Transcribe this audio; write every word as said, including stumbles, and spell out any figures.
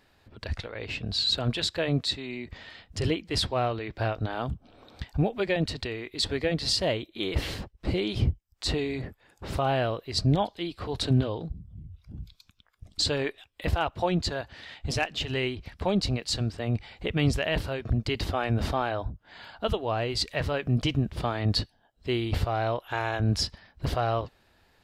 declarations. So I'm just going to delete this while loop out now, and what we're going to do is we're going to say if p to file is not equal to null, so if our pointer is actually pointing at something, it means that fopen did find the file. Otherwise, fopen didn't find the file and the file